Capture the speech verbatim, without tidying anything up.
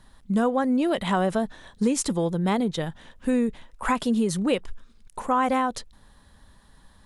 No one knew it, however, least of all the manager, who, cracking his whip, cried out,